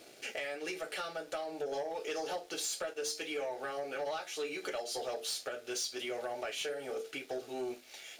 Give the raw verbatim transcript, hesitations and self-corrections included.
and leave a comment down below. It'll help to spread this video around. Well, actually, you could also help spread this video around by sharing it with people who